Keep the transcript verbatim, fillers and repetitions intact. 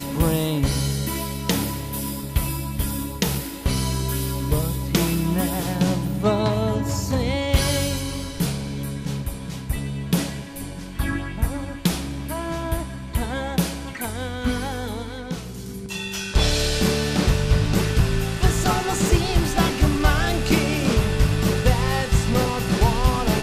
spring, but he never sings. Ah, ah, ah, ah. This almost seems like a monkey. That's not what I